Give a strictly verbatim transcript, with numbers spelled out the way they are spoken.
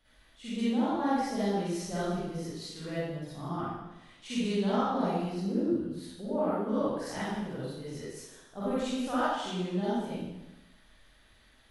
She did not like Stanley's stealthy visits to Redmond's farm. She did not like his moods or looks after those visits, of which she thought she knew nothing.